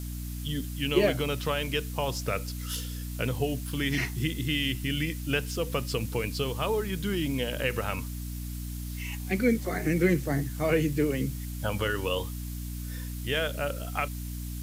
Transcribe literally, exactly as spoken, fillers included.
you you know yeah. we're gonna try and get past that, and hopefully he he he, he lets up at some point. So how are you doing, uh, Abraham? I'm doing fine. I'm doing fine. How are you doing? I'm very well. Yeah, uh, I've